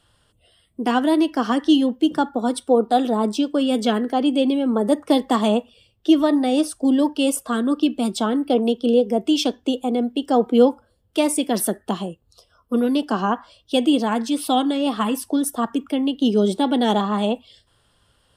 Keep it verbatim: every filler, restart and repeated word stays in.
डावरा ने कहा कि यूपी का पहुंच पोर्टल राज्य को यह जानकारी देने में मदद करता है कि वह नए स्कूलों के स्थानों की पहचान करने के लिए गति शक्ति एन एम पी का उपयोग कैसे कर सकता है। उन्होंने कहा, यदि राज्य सौ नए हाई स्कूल स्थापित करने की योजना बना रहा है